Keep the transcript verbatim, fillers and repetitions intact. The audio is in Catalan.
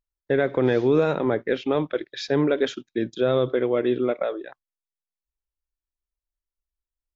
Era coneguda amb aquest nom perquè sembla que s'utilitzava per guarir la ràbia.